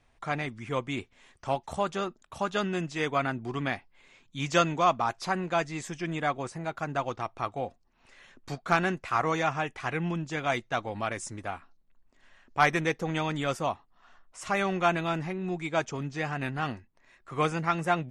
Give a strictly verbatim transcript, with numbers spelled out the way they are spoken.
북한의 위협이 더 커져, 커졌는지에 관한 물음에 이전과 마찬가지 수준이라고 생각한다고 답하고 북한은 다뤄야 할 다른 문제가 있다고 말했습니다. 바이든 대통령은 이어서 사용 가능한 핵무기가 존재하는 한 그것은 항상